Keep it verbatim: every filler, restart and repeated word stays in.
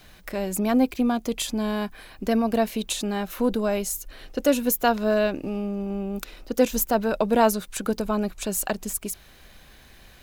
zmiany klimatyczne, demograficzne, food waste. To też wystawy, to też wystawy obrazów przygotowanych przez artystki.